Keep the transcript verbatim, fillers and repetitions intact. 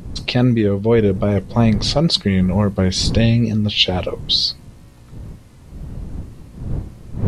This can be avoided by applying sunscreen or by staying in the shadows.